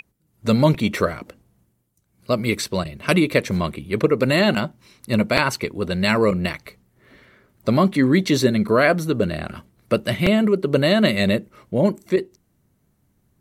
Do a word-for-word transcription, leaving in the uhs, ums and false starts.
The monkey trap. Let me explain. How do you catch a monkey? You put a banana in a basket with a narrow neck. The monkey reaches in and grabs the banana, but the hand with the banana in it won't fit